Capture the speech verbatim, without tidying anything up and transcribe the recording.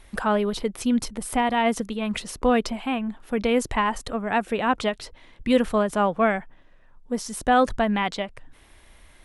melancholy which had seemed to the sad eyes of the anxious boy to hang, for days past, over every object, beautiful as all were, was dispelled by magic.